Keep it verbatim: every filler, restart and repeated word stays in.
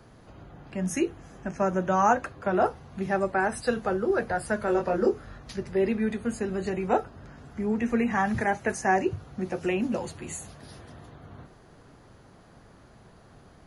You can see for the dark color, we have a pastel pallu, a tussa color pallu with very beautiful silver jari work. Beautifully handcrafted saree with a plain blouse piece.